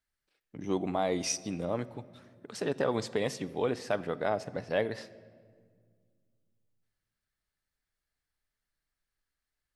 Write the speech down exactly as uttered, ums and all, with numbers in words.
Um jogo mais dinâmico. E você já tem alguma experiência de vôlei? Você sabe jogar, sabe as regras?